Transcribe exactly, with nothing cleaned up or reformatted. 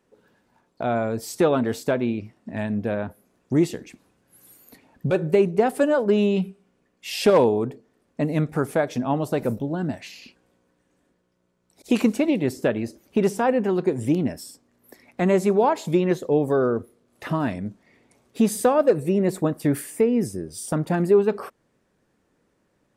uh, still under study and uh, research. But they definitely showed an imperfection, almost like a blemish. He continued his studies. He decided to look at Venus. And as he watched Venus over time, he saw that Venus went through phases. Sometimes it was a